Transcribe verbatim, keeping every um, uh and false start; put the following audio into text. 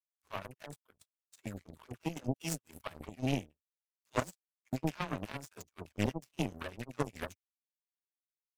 Flying backwards, so you can quickly and easily find what you need. Plus, you can count on access to a committed team ready to go here